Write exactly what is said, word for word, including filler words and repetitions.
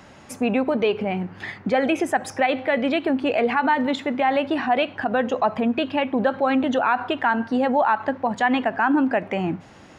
इस वीडियो को देख रहे हैं जल्दी से सब्सक्राइब कर दीजिए, क्योंकि इलाहाबाद विश्वविद्यालय की हर एक खबर जो ऑथेंटिक है, टू द पॉइंट, जो आपके काम की है, वो आप तक पहुंचाने का काम हम करते हैं।